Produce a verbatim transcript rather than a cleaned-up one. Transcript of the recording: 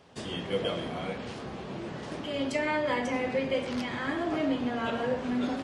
ပြောပြပေးပါမယ်။ Okay, ကျွန်တော်လာကြတဲ့ပြည်သက်ကြီးများအားလုံးပဲမင်္ဂလာပါလို့